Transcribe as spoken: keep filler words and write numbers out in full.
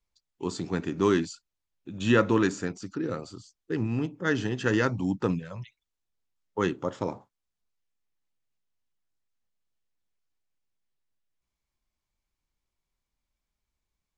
ou cinquenta e dois de adolescentes e crianças. Tem muita gente aí adulta mesmo. Oi, pode falar.